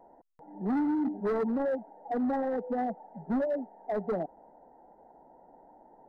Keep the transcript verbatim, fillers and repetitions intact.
We will make America great again.